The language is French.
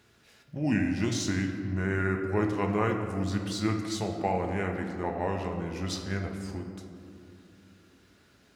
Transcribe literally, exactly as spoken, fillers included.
Oui, je sais, mais pour être honnête, vos épisodes qui sont pas en lien avec l'horreur, j'en ai juste rien à foutre.